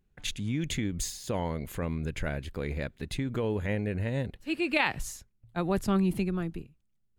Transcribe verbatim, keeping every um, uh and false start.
YouTube song from the Tragically Hip. The two go hand in hand. Take a guess at what song you think it might be.